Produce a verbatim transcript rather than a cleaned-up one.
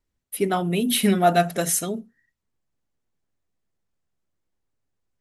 Finalmente, numa adaptação.